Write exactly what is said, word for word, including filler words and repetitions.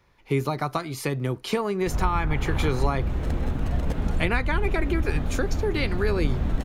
He's like, I thought you said no killing this time. And Trickster's like, and I kind of got to give it to Trickster didn't really